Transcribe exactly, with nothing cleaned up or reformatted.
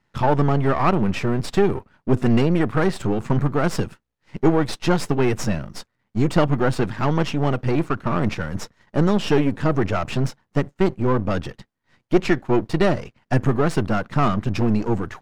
Call them on your auto insurance too, with the Name Your Price tool from Progressive. It works just the way it sounds. You tell Progressive how much you want to pay for car insurance, and they'll show you coverage options that fit your budget. Get your quote today at progressive dot com to join the over